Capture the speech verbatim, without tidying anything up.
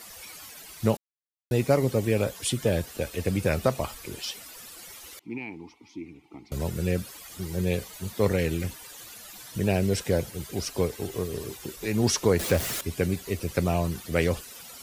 No, ei tarkoita vielä sitä, että, että mitään tapahtuisi. Minä en usko siihen, että kansa no, menee, menee toreille. Minä en myöskään usko, en usko että, että, että tämä, on, tämä johtaa